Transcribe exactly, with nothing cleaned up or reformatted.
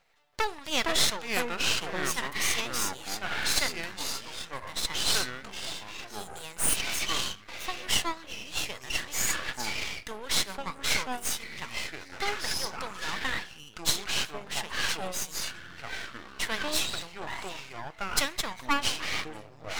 冻裂的手流下的鲜血渗透了我的山体，一年四季风霜雨雪的吹袭，毒蛇猛兽的侵扰，都没有动摇大禹治风水的决心。春去冬来，整整花了